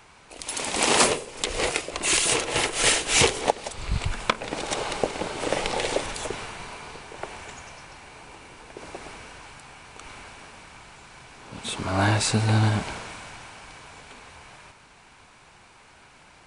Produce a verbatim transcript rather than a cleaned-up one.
Put some molasses in it.